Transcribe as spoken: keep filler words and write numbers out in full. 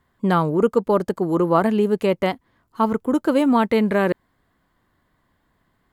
நான் ஊருக்கு போறதுக்கு ஒரு வாரம் லீவு கேட்டேன், அவர் குடுக்கவே மாட்டேன்றாரு.